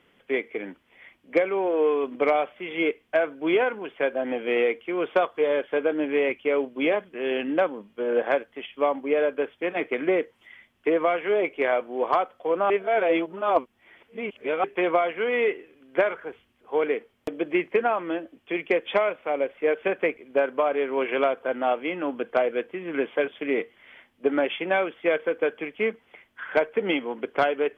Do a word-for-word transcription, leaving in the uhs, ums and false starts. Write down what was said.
فکرن قالوا براسيجي اف بوير بو سدم ويكي وساقيا سدم ويكي او بوير نبو هر تشوان بوير دسبينه كلي بيواجوي كي ابو هات قونا بير ايوبنا ليش بيواجوي درخست هولي بديتنا من تركيا چهار سال سياستك درباري روجلات ناوين وبتايبتيز لسرسلي دمشينا وسياسة تركيا ختمي بو بتايبت